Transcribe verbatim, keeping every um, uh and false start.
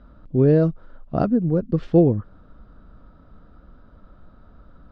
Well, I've been wet before.